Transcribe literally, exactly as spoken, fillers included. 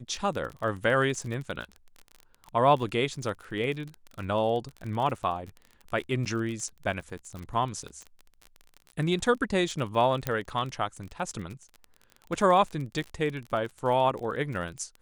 each other are various and infinite. Our obligations are created, annulled, and modified by injuries, benefits, and promises. And the interpretation of voluntary contracts and testaments, which are often dictated by fraud or ignorance,